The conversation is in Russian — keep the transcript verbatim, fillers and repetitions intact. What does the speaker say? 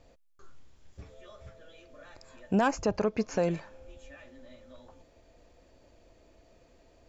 настя тропицель